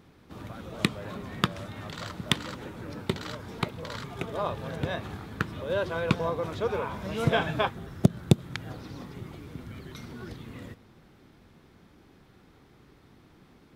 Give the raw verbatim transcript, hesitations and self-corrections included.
No, muy bien. Podrías haber jugado con nosotros.